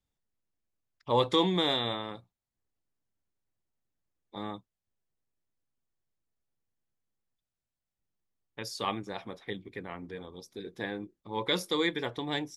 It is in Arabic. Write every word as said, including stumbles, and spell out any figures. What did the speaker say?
هو توم اه, آه. تحسه عامل زي احمد حلمي كده عندنا، بس تان هو كاستاوي بتاع توم هانكس